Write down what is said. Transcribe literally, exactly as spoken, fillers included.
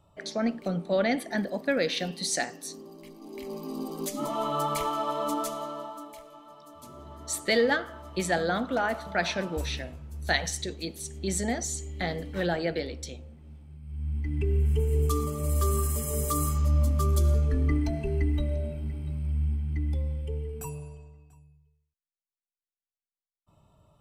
electronic components and operation to set. Stella is a long-life pressure washer thanks to its easiness and reliability.